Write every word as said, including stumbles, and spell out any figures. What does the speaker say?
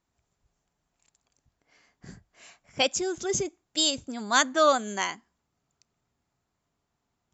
хочу услышать песню мадонна